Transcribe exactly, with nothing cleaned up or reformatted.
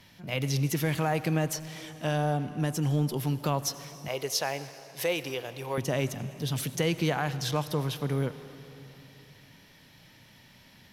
Nee, dit is niet te vergelijken met, uh, met een hond of een kat. Nee, dit zijn veedieren, die hoor je te eten. Dus dan verteken je eigenlijk de slachtoffers, waardoor